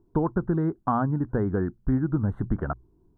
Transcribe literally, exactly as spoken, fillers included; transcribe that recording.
തോട്ടത്തിലെ ആഞ്ഞിലിത്തൈകൾ പിഴുതു നശിപ്പിക്കണം.